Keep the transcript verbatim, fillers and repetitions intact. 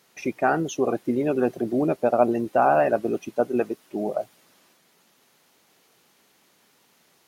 Chicane sul rettilineo delle tribune per rallentare la velocità delle vetture.